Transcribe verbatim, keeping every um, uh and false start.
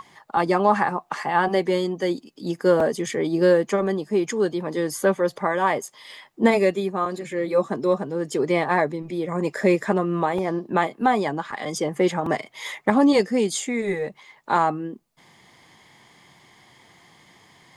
啊，阳光海海岸那边的一个就是一个专门你可以住的地方，就是 Surfers Paradise， 那个地方就是有很多很多的酒店 Airbnb， 然后你可以看到满眼满蔓延的海岸线，非常美。然后你也可以去啊。嗯